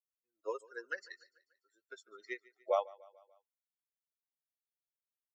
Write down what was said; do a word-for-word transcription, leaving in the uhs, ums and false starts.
en dos, tres meses. Entonces, pues uno dice, wow.